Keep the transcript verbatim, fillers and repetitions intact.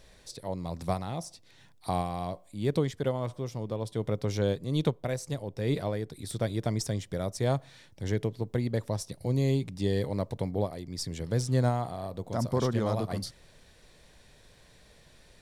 a on mal dvanásť. A je to inšpirované skutočnou udalosťou, pretože nie je to presne o tej, ale je, to, sú tam, je tam istá inšpirácia. Takže je to, to príbeh vlastne o nej, kde ona potom bola aj, myslím, že väznená a dokonca tam porodila dokonca. Aj...